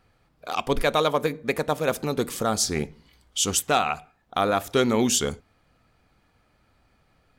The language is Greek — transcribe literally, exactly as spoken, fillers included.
Από ό,τι κατάλαβα δεν, δεν κατάφερε αυτή να το εκφράσει σωστά, αλλά αυτό εννοούσε.